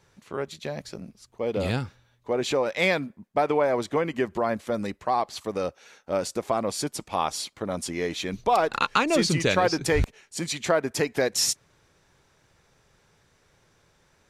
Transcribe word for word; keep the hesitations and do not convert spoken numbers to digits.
for Reggie Jackson. It's quite a yeah. quite a show. And by the way, I was going to give Brian Fenley props for the uh, Stefano Tsitsipas pronunciation, but I, I know since some you tennis. tried to take since you tried to take that. St-